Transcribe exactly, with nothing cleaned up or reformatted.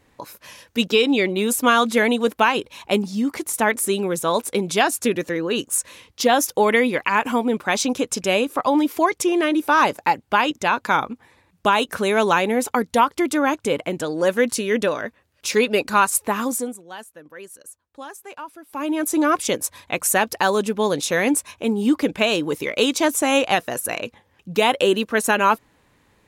Begin your new smile journey with Byte, and you could start seeing results in just two to three weeks. Just order your at-home impression kit today for only fourteen ninety-five at byte dot com. Byte clear aligners are doctor-directed and delivered to your door. Treatment costs thousands less than braces. Plus, they offer financing options, accept eligible insurance, and you can pay with your H S A F S A. Get eighty percent off